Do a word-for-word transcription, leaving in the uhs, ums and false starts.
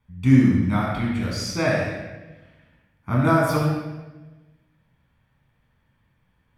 Do, not to just say. I'm not some